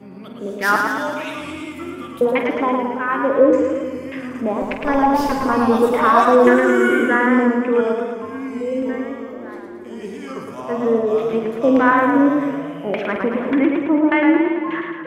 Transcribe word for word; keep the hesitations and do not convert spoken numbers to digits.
Ja. Eine kleine Frage ist, merkt man, ob man Vegetarier sein durch also Lichthunger, ich weiß nicht, Lichthunger